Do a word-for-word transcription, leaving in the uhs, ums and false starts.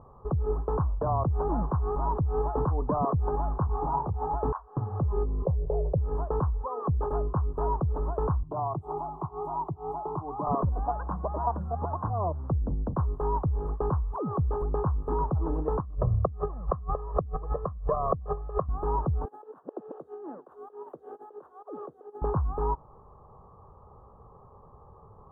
Dogs. Cool dogs. Dogs. Cool dogs. Oh. I mean, it's dogs.